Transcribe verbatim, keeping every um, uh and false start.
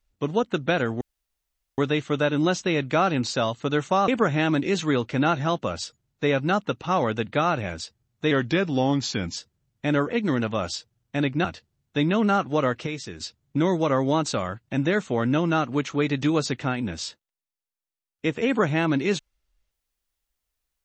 But what the better were they for that unless they had God himself for their father? Abraham and Israel cannot help us, they have not the power that God has, they are dead long since, and are ignorant of us, and ignite. They know not what our case is, nor what our wants are, and therefore know not which way to do us a kindness. If Abraham and Israel